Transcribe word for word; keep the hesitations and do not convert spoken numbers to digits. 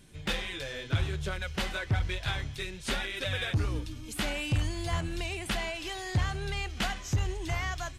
Daily, now you're trying to prove that I be acting shady. You say you love me, you say you love me, but you never